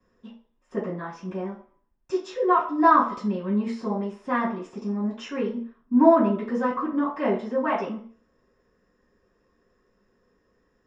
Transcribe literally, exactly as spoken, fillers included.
said the Nightingale. "Did you not laugh at me when you saw me sadly sitting on the tree, mourning because I could not go to the wedding?"